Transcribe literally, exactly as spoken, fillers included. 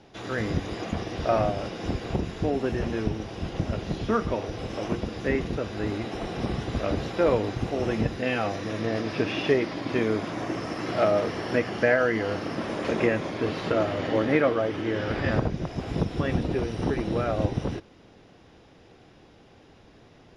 screen, uh, folded into a circle with the base of the uh, stove holding it down, and then just shaped to uh, make a barrier against this uh, tornado right here, and the flame is doing pretty well.